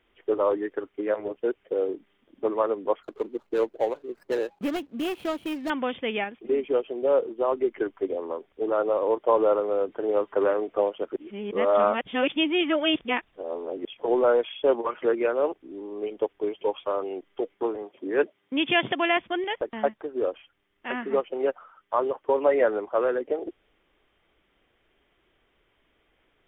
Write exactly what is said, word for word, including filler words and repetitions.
iqtidorga kirib kelgan bo'lsa, bilmadim, boshqa turda sevib qolmaymiz kerak. Demak, besh yoshingizdan boshlagansiz. besh yoshimda zalga kirib kelganman. Ularni o'rtoqlarini, trenировkalarini tomosha qilib. Va yoshingizda o'yinga shug'ullanishga boshlaganim ming to'qqiz yuz to'qson to'qqizinchi yil. Necha yoshda bo'lasiz bunda? sakkiz yosh. sakkiz yoshimga aniq to'lmagandim, hali lekin